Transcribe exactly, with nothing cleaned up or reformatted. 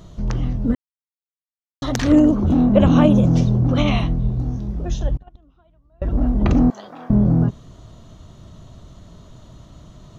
Dude, gotta hide it. Where? Where should I goddamn hide a murder weapon?